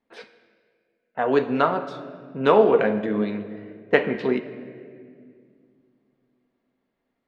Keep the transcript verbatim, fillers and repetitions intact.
I would not know what I'm doing technically